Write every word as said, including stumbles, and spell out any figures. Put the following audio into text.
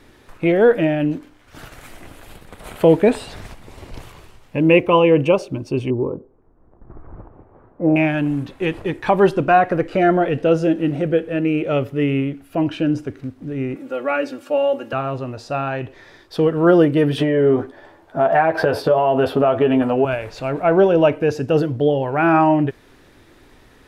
here and focus and make all your adjustments as you would. And it, it covers the back of the camera. It doesn't inhibit any of the functions, the, the, the rise and fall, the dials on the side. So it really gives you uh, access to all this without getting in the way. So I, I really like this. It doesn't blow around.